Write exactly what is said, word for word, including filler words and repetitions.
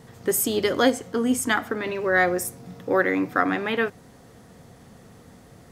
the seed, at least, at least not from anywhere I was ordering from. I might have